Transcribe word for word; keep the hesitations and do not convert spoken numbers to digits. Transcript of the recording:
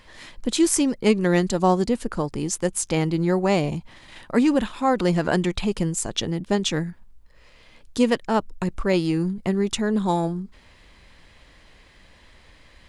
But you seem ignorant of all the difficulties that stand in your way, or you would hardly have undertaken such an adventure. Give it up, I pray you, and return home.